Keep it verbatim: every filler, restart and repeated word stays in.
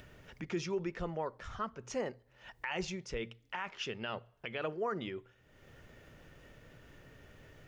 because you will become more competent as you take action. Now, I gotta warn you,